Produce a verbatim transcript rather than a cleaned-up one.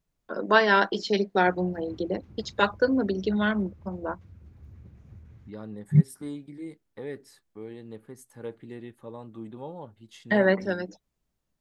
Bayağı içerik var bununla ilgili. Hiç baktın mı? Bilgin var mı bu konuda? Ya nefesle ilgili evet böyle nefes terapileri falan duydum ama hiç ne Evet, evet.